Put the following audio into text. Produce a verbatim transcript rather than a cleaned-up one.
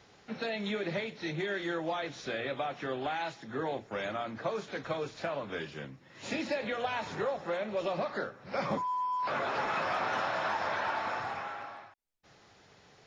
One thing you would hate to hear your wife say about your last girlfriend on Coast to Coast television. She said your last girlfriend was a hooker.